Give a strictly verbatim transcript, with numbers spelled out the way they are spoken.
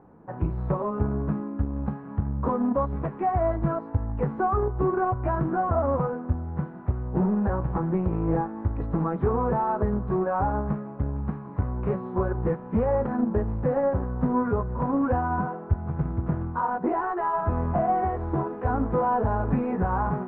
y sol, con dos pequeños que son tu rock and roll. Una familia que es tu mayor aventura. Qué suerte tienen de ser tu locura. Adriana es un canto a la vida.